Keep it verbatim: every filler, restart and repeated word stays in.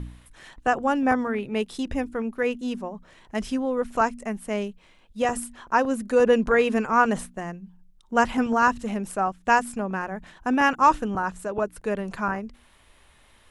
That one memory may keep him from great evil, and he will reflect and say, "Yes, I was good and brave and honest then." Let him laugh to himself, that's no matter. A man often laughs at what's good and kind.